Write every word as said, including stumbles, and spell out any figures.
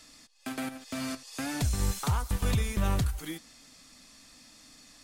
Ak bylinak pri